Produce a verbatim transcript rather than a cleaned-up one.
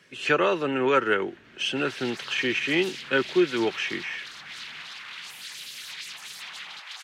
Kraḍ n warraw, snat n teqcicin akked uqcic.